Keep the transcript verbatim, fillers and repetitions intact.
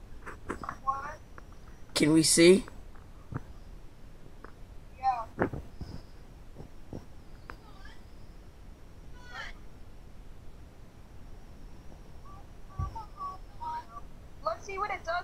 What? Can we see? Yeah. Let's see what it does.